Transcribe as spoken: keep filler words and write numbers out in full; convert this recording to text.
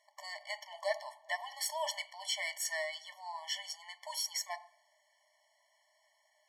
к этому готов. Довольно сложный получается его жизненный путь, несмотря